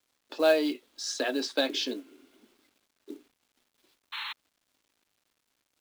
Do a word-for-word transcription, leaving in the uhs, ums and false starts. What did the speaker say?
Play Satisfaction.